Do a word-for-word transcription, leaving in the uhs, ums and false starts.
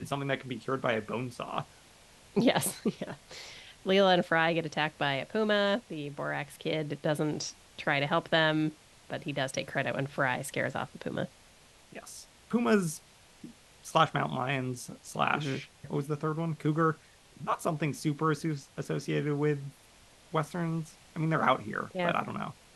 It's something that can be cured by a bone saw. Yes, yeah. Leela and Fry get attacked by a puma. The Borax kid doesn't try to help them, but he does take credit when Fry scares off the puma. Yes. Pumas slash mountain lions slash, mm-hmm. what was the third one? Cougar. Not something super associated with Westerns. I mean, they're out here, yeah. but I don't know.